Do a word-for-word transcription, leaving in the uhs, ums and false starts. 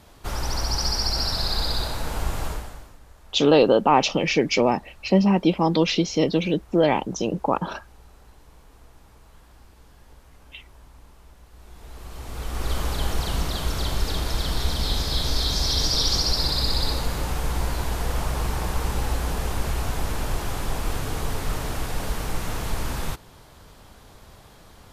之类的大城市之外，剩下地方都是一些就是自然景观。